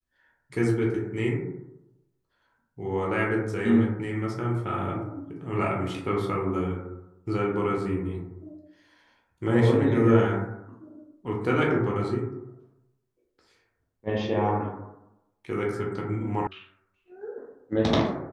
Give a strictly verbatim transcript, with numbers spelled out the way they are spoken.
كسبت اتنين ولعبت زيهم امم. اتنين مثلا، ف لا مش هتوصل زي البرازيل يعني. ماشي انا قول الإجابة. كده قلت لك البرازيل. ماشي يا عم. كده كسبتك مرة. ماشي.